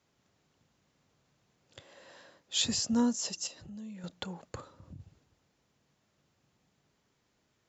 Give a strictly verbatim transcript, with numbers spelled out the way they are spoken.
шестнадцать на ютуб